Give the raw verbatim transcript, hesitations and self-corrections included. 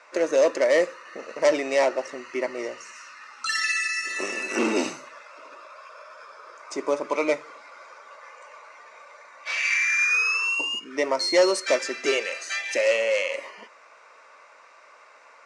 tres de otra, ¿eh? Alineadas en pirámides. Sí, puedes apurarle. Demasiados calcetines. Sí.